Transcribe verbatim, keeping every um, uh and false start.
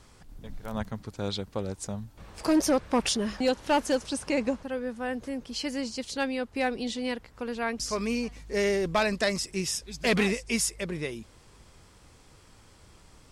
Jak gra na komputerze, polecam. W końcu odpocznę. I od pracy, od wszystkiego. Robię walentynki, siedzę z dziewczynami, opijam inżynierkę koleżanki. For me, uh, Valentine's is every, is every day.